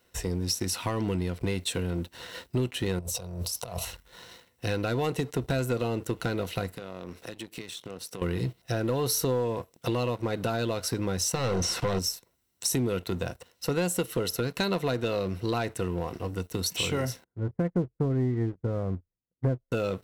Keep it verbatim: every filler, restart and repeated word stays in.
thing. There's this harmony of nature and nutrients and stuff. And I wanted to pass that on to kind of like an educational story. And also a lot of my dialogues with my sons was similar to that. So that's the first story, kind of like the lighter one of the two stories. Sure. The second story is um, that the